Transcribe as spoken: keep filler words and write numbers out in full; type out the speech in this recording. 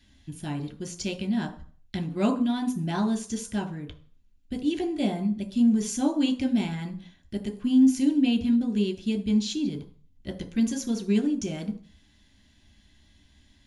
Inside it was taken up, and Grognon's malice discovered; but even then the king was so weak a man that the queen soon made him believe he had been cheated, that the princess was really dead.